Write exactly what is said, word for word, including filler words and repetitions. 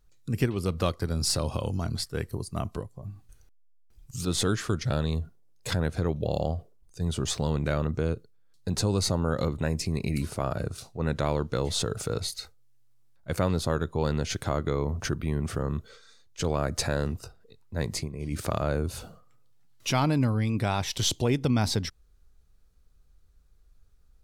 The kid was abducted in Soho. My mistake. It was not Brooklyn. The search for Johnny kind of hit a wall. Things were slowing down a bit until the summer of nineteen eighty-five when a dollar bill surfaced. I found this article in the Chicago Tribune from July tenth, nineteen eighty-five. John and Noreen Gosch displayed the message.